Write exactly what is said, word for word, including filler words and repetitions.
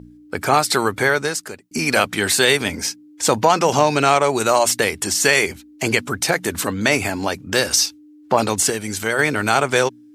The cost to repair this could eat up your savings. So bundle home and auto with Allstate to save and get protected from mayhem like this. Bundled savings variant are not available.